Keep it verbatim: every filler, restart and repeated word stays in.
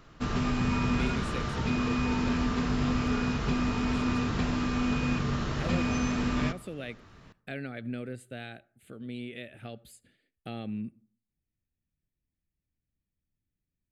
I also like, I don't know, I've noticed that for me, it helps um,